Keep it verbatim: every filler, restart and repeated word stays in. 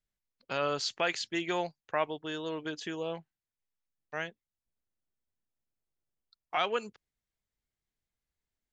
Uh, Spike Spiegel, probably a little bit too low, right? I wouldn't